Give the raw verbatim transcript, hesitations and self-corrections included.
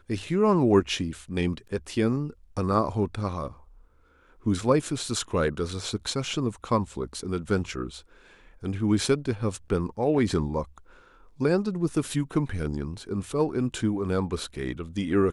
a Huron war chief named Etienne Anahotaha, whose life is described as a succession of conflicts and adventures, and who is said to have been always in luck, landed with a few companions and fell into an ambuscade of the Iroquois